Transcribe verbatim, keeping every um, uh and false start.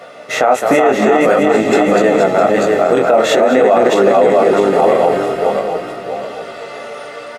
ശാസ്ത്രീയ ഒരു കർഷകനെ വാക്കുകൊള്ളിക്കുക